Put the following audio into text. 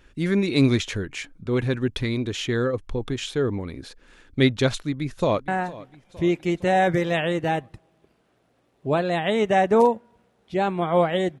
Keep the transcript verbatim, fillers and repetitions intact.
Even the English Church, though it had retained a share of popish ceremonies, may justly be thought في كتاب العدد والعدد جمع عد